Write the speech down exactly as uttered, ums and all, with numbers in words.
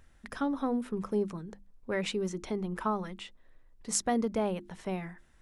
had come home from Cleveland, where she was attending college, to spend a day at the fair.